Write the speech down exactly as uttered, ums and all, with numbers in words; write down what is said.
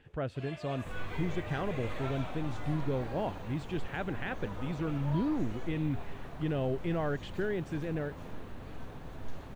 precedents on who's accountable for when things do go wrong. These just haven't happened. These are new in, you know, in our experiences and our